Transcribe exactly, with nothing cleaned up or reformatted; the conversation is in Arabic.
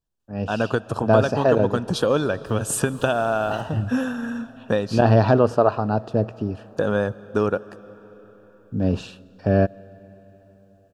انا ماشي. كنت خد لا بس بالك ممكن حلوة ما دي. كنتش اقول لك بس انت. ماشي. لا هي حلوة الصراحة، أنا قعدت فيها كتير. تمام، دورك. ماشي.